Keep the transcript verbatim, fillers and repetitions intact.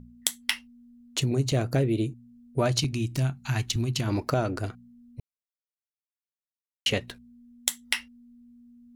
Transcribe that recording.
kimwe cya kabiri wakigita aha kimwe cya mukaaga eshatu.